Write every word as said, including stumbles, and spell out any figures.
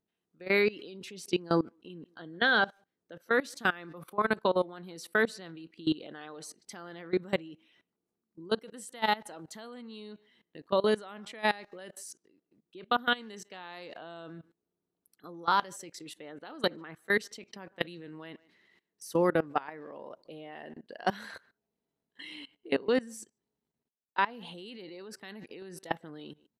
Very interesting enough, the first time before Nikola won his first M V P, and I was telling everybody, look at the stats, I'm telling you, Nikola's on track, let's get behind this guy. Um, a lot of Sixers fans, that was like my first TikTok that even went sort of viral, and uh, it was, I hated it. It was kind of, it was definitely